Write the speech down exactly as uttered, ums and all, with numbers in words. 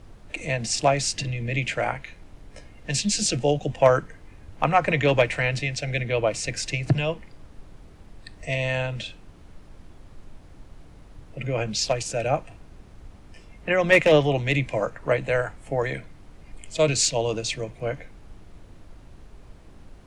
and slice to new MIDI track. And since it's a vocal part, I'm not going to go by transients, I'm going to go by sixteenth note. And I'll go ahead and slice that up. And it'll make a little MIDI part right there for you. So I'll just solo this real quick.